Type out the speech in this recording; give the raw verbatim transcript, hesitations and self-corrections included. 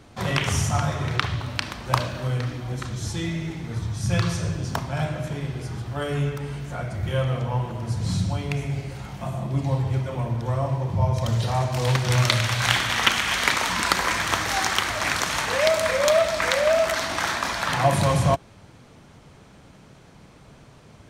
Excited that when Mister C, Mister Simpson, Mister McAfee, Missus Gray got together along with Missus Sweeney, uh, we want to give them a round of applause for a job well done. I also saw